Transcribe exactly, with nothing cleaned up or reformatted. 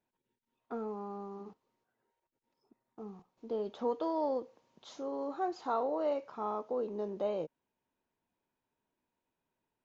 어, 어, 네, 저도 주 한 사, 오 회 가고 있는데,